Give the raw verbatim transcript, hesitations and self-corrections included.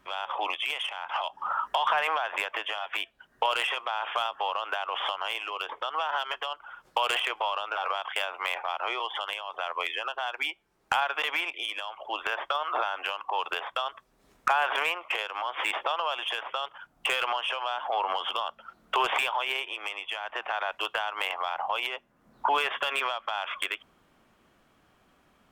و خروجی شهرها. آخرین وضعیت جوی: بارش برف و باران در استانهای لرستان و همدان، بارش باران در برخی از محورهای استانهای آذربایجان غربی، اردبیل، ایلام، خوزستان، زنجان، کردستان، قزوین، کرمان، سیستان و بلوچستان، کرمانشاه و هرمزگان. توصیه‌های ایمنی جهت تردد در محورهای کوهستانی و برفگیری